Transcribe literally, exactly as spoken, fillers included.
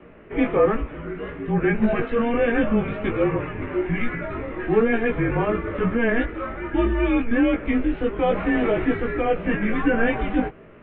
के कारण जो डेंगू मच्छर हो रहे हैं, लोग इसके कारण हो रहे हैं, बीमार चल रहे हैं। तो मेरा केंद्र सरकार से, राज्य सरकार से निवेदन है कि जो